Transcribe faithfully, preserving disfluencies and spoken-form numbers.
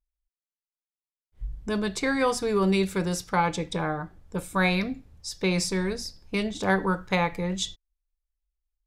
The materials we will need for this project are the frame, spacers, hinged artwork package,